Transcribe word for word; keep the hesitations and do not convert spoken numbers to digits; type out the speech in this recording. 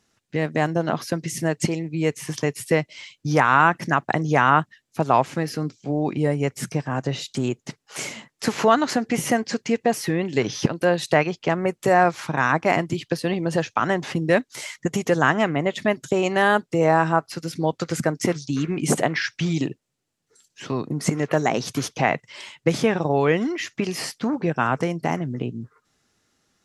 Wir werden dann auch so ein bisschen erzählen, wie jetzt das letzte Jahr, knapp ein Jahr verlaufen ist und wo ihr jetzt gerade steht. Zuvor noch so ein bisschen zu dir persönlich. Und da steige ich gern mit der Frage ein, die ich persönlich immer sehr spannend finde. Der Dieter Lange, Management-Trainer, der hat so das Motto, das ganze Leben ist ein Spiel. So im Sinne der Leichtigkeit. Welche Rollen spielst du gerade in deinem Leben?